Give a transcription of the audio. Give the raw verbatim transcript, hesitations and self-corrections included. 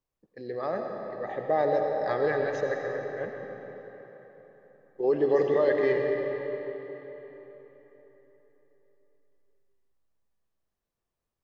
اللي معاه يبقى احبها على- اعملها لنفسي انا كمان، فاهم؟ وقول لي برضو رايك ايه.